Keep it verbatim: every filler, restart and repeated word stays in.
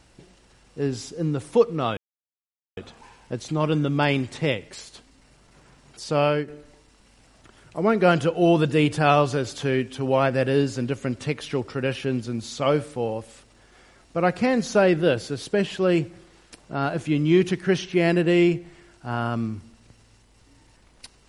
is in the footnote. It's not in the main text. So I won't go into all the details as to, to why that is and different textual traditions and so forth. But I can say this, especially uh, if you're new to Christianity, um,